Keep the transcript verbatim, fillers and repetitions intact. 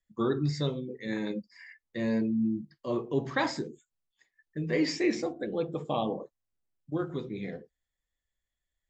burdensome and, and uh, oppressive. And they say something like the following. Work with me here.